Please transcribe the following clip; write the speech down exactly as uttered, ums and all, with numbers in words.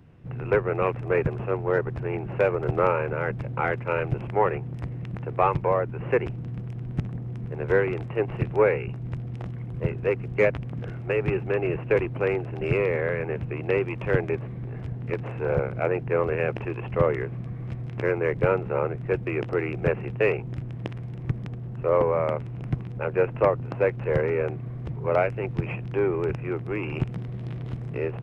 deliver an ultimatum somewhere between seven and nine our, our time this morning to bombard the city in a very intensive way. They, they could get maybe as many as thirty planes in the air, and if the Navy turned its, its uh, I think they only have two destroyers, turn their guns on, it could be a pretty messy thing. So uh, I've just talked to the Secretary, and what I think we should do, if you agree, is